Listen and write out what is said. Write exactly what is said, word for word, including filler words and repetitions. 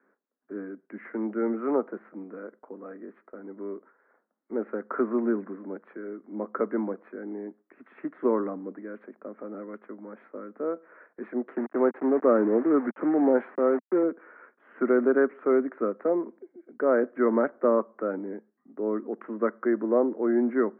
e, düşündüğümüzün ötesinde kolay geçti. Hani bu mesela Kızıl Yıldız maçı, Maccabi maçı, hani hiç hiç zorlanmadı gerçekten Fenerbahçe bu maçlarda. E şimdi ikinci maçında da aynı oldu ve bütün bu maçlarda süreleri hep söyledik zaten, gayet cömert dağıttı. Hani doğru otuz dakikayı bulan oyuncu yok